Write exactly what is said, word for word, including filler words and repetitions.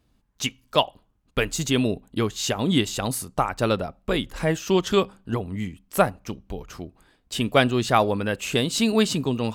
警告：本期节目由想也想死大家了的备胎说车荣誉赞助播出，请关注一下我们的全新微信公众